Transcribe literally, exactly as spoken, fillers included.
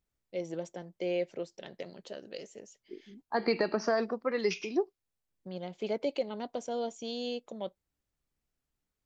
Es bastante frustrante muchas veces. ¿A ti te ha pasado algo por el estilo? Mira, fíjate que no me ha pasado así como